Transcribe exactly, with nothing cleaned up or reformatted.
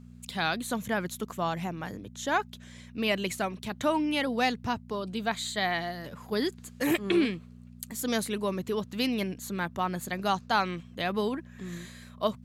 hög som för övrigt står kvar hemma i mitt kök med liksom kartonger och wellpapp och diverse skit mm. som jag skulle gå med till återvinningen som är på andra sidan gatan där jag bor. Mm. Och